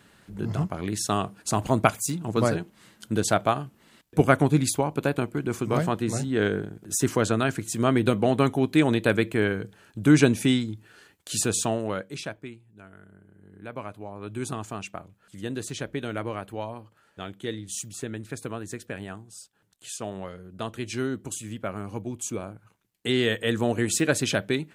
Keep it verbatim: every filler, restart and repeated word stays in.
de, mm-hmm. d'en parler sans, sans prendre parti, on va ouais. dire, de sa part. Pour raconter l'histoire, peut-être un peu de Football ouais, Fantasy, ouais. Euh, c'est foisonnant, effectivement. Mais d'un, bon, d'un côté, on est avec euh, deux jeunes filles qui se sont euh, échappées d'un laboratoire, deux enfants, je parle, qui viennent de s'échapper d'un laboratoire dans lequel ils subissaient manifestement des expériences, qui sont euh, d'entrée de jeu poursuivis par un robot tueur. Et euh, elles vont réussir à s'échapper,